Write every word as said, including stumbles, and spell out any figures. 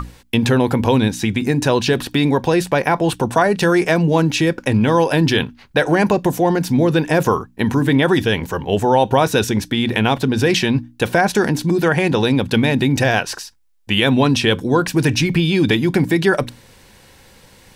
Internal components see the Intel chips being replaced by Apple's proprietary M one chip and Neural Engine that ramp up performance more than ever, improving everything from overall processing speed and optimization to faster and smoother handling of demanding tasks. The M one chip works with a G P U that you configure up